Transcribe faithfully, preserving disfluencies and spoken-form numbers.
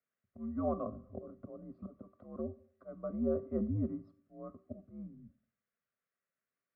buljonon, ordonis la doktoro, kaj Maria eliris por obei.